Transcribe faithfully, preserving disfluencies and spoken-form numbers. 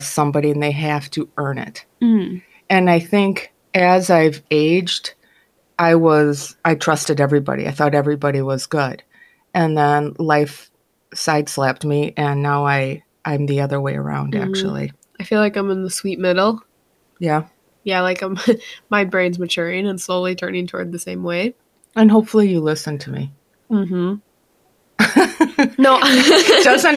somebody and they have to earn it. Mm. And I think as I've aged, I was, I trusted everybody. I thought everybody was good. And then life side-slapped me, and now I, I'm the other way around, mm. actually. I feel like I'm in the sweet middle. Yeah. Yeah, like I'm, my brain's maturing and slowly turning toward the same way. And hopefully you listen to me. Mm-hmm. No. It doesn't